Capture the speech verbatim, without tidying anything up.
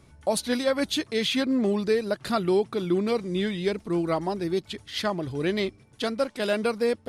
Australia ਵਿੱਚ Asian ਮੂਲ ਦੇ ਲੱਖਾਂ ਲੋਕ ਲੂਨਰ ਨਿਊ ਈਅਰ ਪ੍ਰੋਗਰਾਮਾਂ ਦੇ ਵਿੱਚ ਸ਼ਾਮਲ ਹੋ ਰਹੇ ਨੇ। ਚੰਦਰ ਕੈਲੰਡਰ ਦੇ